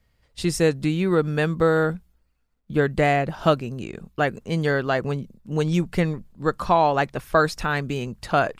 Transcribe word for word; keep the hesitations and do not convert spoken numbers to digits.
She said, do you remember your dad hugging you? Like in your, like when, when you can recall like the first time being touched.